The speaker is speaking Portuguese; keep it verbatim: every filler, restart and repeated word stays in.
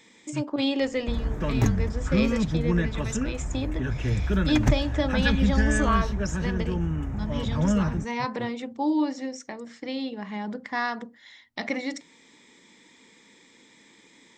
Cinco Ilhas ali em em Angra dos Reis, acho que Ilha Grande é mais conhecida. E tem também a região dos lagos, lembrei. O nome região dos lagos. Aí abrange Búzios, Cabo Frio, Arraial do Cabo. Acredito